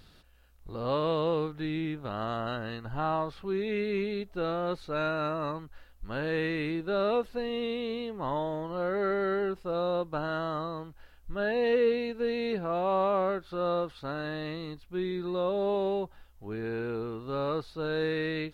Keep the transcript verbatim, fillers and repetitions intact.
Love divine, how sweet the sound, may the theme on earth abound, may the hearts of saints below with the sacred